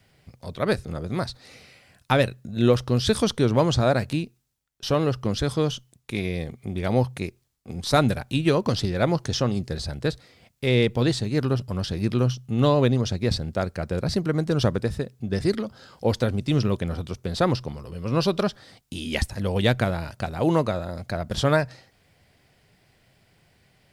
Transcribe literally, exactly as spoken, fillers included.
otra vez, una vez más. A ver, los consejos que os vamos a dar aquí son los consejos que, digamos, que Sandra y yo consideramos que son interesantes. Eh, podéis seguirlos o no seguirlos, no venimos aquí a sentar cátedra, simplemente nos apetece decirlo, os transmitimos lo que nosotros pensamos, como lo vemos nosotros, y ya está. Luego ya cada, cada uno, cada, cada persona